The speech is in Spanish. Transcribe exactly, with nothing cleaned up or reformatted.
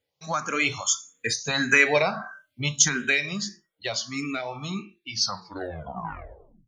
Cuatro hijos: Estelle Débora, Mitchell Dennis, Yasmine Naomi y Saffron.